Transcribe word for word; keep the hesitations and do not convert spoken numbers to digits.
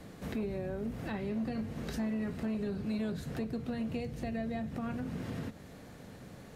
Yeah, I am going to plan on putting those, you know, sticker blankets that I wrap on them.